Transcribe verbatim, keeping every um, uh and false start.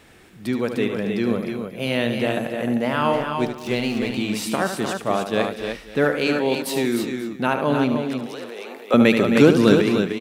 do what they've been doing. And, uh, and now with Jenny McGee's Starfish Project, they're able to not only make a living, but make a good living